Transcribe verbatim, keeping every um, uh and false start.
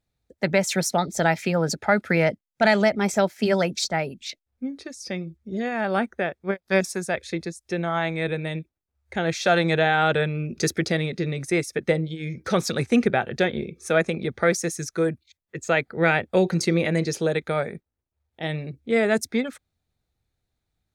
the best response that I feel is appropriate, but I let myself feel each stage. Interesting. Yeah, I like that. Versus actually just denying it and then kind of shutting it out and just pretending it didn't exist. But then you constantly think about it, don't you? So I think your process is good. It's like, right, all consuming, and then just let it go. And yeah, that's beautiful.